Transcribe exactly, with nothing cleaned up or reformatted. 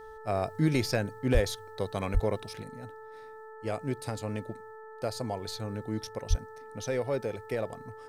ää, yli sen yleiskorotuslinjan. Tota, ja nythän se on niin kuin, tässä mallissa se on niin kuin yksi prosentti. No se ei ole hoitajille kelvannut,